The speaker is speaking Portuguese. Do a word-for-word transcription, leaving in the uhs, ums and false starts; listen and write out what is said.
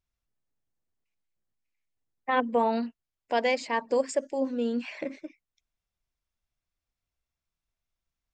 Tá bom, pode deixar, torça por mim.